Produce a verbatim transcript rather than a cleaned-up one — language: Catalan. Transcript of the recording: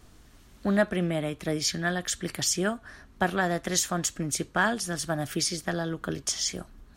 Una primera i tradicional explicació parla de tres fonts principals dels beneficis de la localització.